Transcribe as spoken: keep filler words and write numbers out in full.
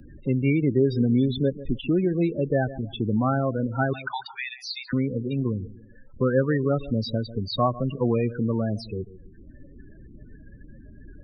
Indeed, it is an amusement peculiarly adapted to the mild and highly cultivated scenery of England, where every roughness has been softened away from the landscape.